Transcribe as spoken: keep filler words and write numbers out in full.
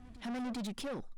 How many did you kill?